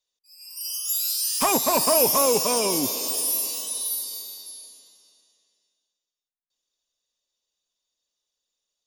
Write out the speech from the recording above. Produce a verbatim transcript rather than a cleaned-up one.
Ho, ho, ho, ho, ho!